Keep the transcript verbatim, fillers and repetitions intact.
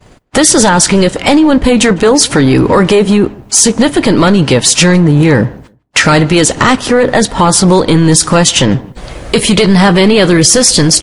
This is asking if anyone paid your bills for you or gave you significant money gifts during the year. Try to be as accurate as possible in this question. If you didn't have any other assistance,